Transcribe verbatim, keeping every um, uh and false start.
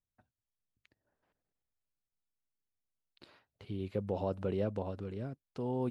ठीक है, बहुत बढ़िया बहुत बढ़िया। तो